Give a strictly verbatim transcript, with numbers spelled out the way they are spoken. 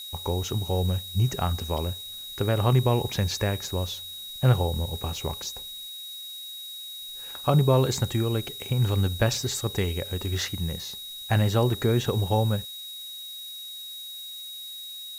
maar koos om Rome niet aan te vallen, terwijl Hannibal op zijn sterkst was en Rome op haar zwakst. Hannibal is natuurlijk een van de beste strategen uit de geschiedenis en hij zal de keuze om Rome